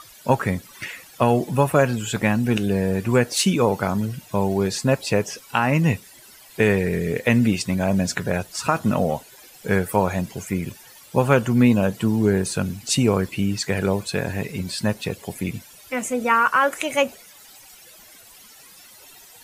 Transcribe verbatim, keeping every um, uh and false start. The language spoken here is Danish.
Okay. Og hvorfor er det, du så gerne vil, øh, du er ti år gammel, og øh, Snapchats egne øh, anvisninger er, at man skal være tretten år øh, for at have en profil. Hvorfor er det, du mener, at du øh, som ti-årig pige skal have lov til at have en Snapchat-profil? Altså, jeg har aldrig rigtig